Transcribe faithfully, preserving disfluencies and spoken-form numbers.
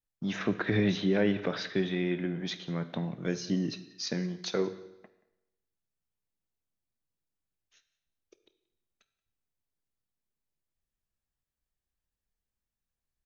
Il faut que j'y aille parce que j'ai le bus qui m'attend. Vas-y, Samy, ciao.